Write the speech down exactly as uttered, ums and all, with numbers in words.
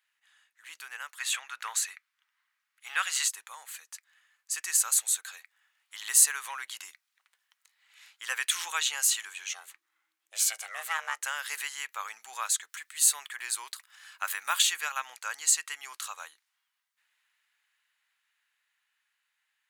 lui donnait l'impression de danser. Il ne résistait pas en fait. C'était ça son secret. Il laissait le vent le guider. Il avait toujours agi ainsi, le vieux Jouve. Il s'était levé un matin, réveillé par une bourrasque plus puissante que les autres, avait marché vers la montagne et s'était mis au travail.